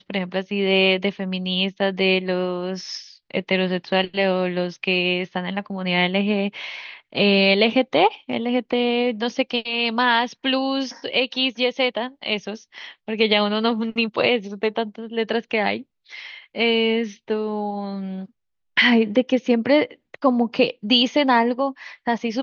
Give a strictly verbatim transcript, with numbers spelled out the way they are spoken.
por ejemplo, así de, de feministas, de los heterosexuales o los que están en la comunidad L G, eh, L G T, L G T, no sé qué más, plus X, Y, Z, esos, porque ya uno no ni puede decir de tantas letras que hay. Esto, ay, de que siempre como que dicen algo así